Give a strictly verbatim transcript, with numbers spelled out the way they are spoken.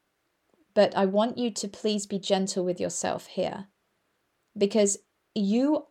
But I want you to please be gentle with yourself here, because you